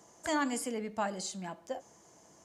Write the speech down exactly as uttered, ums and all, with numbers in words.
Annesiyle bir paylaşım yaptı.